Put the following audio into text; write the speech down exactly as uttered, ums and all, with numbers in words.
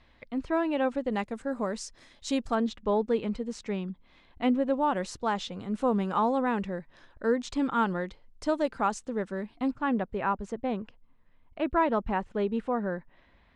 and throwing it over the neck of her horse, she plunged boldly into the stream, and with the water splashing and foaming all around her, urged him onward till they crossed the river and climbed up the opposite bank. A bridle path lay before her,